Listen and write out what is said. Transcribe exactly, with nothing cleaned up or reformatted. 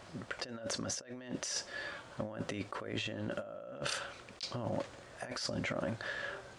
pretend that's my segment. I want the equation of, oh, excellent drawing.